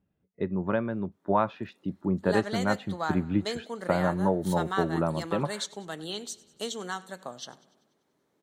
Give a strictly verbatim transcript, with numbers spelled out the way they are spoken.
едновременно плашещ и по интересен начин привличащ. Това е една много, много по-голяма тема.